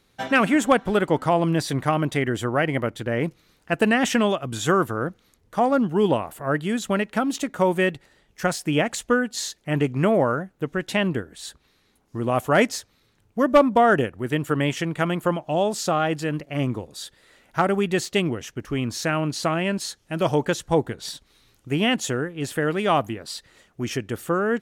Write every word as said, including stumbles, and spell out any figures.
Now, here's what political columnists and commentators are writing about today. At the National Observer, Colin Ruloff argues when it comes to COVID, trust the experts and ignore the pretenders. Ruloff writes, "We're bombarded with information coming from all sides and angles. How do we distinguish between sound science and the hocus pocus? The answer is fairly obvious. We should defer